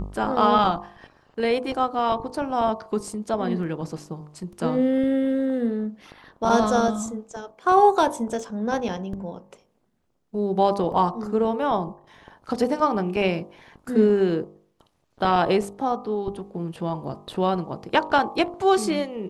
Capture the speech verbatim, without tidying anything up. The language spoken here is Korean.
진짜 아 음, 레이디 가가 코첼라 그거 진짜 많이 음, 돌려봤었어. 진짜. 음, 맞아. 아, 진짜 파워가 진짜 장난이 아닌 것 같아. 오 맞아. 아 음, 그러면 갑자기 생각난 게 음, 그 나 에스파도 조금 좋아한 것 같, 좋아하는 것 같아. 약간 음. 예쁘신